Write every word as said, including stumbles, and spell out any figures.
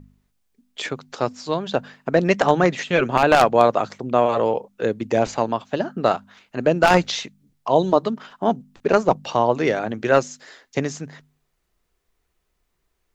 Çok tatsız olmuş da. Ya ben net almayı düşünüyorum. Hala bu arada aklımda var o e, bir ders almak falan da. Yani ben daha hiç almadım ama biraz da pahalı ya. Hani biraz tenisin